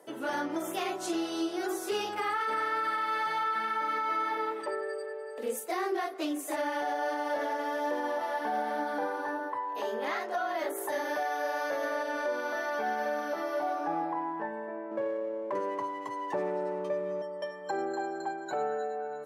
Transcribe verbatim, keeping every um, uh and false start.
Vamos quietinhos ficar, prestando atenção em adoração.